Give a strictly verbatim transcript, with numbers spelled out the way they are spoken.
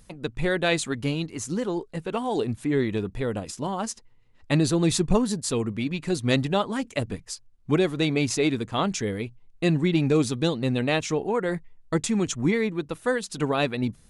The Paradise Regained is little, if at all, inferior to the Paradise Lost, and is only supposed so to be because men do not like epics. Whatever they may say to the contrary, in reading those of Milton in their natural order, are too much wearied with the first to derive any